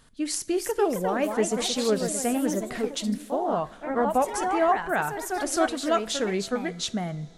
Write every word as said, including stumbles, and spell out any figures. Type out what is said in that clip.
You speak of a wife as if she were the same as a coach and four, or a box at the opera, a sort of luxury for rich men.